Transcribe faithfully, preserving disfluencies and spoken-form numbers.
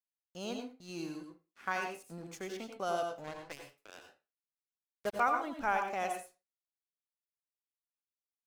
N U Heights Nutrition Club on Facebook. The following podcast